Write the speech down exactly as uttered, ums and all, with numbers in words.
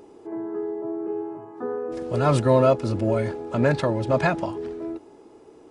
When I was growing up as a boy, my mentor was my papa.